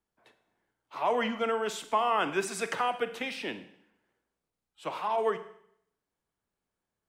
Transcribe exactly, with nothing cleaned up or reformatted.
How are you going to respond? This is a competition. So how are you?